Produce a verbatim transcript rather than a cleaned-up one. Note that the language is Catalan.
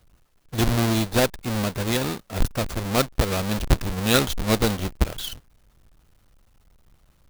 L'immobilitzat immaterial està format per elements patrimonials no tangibles.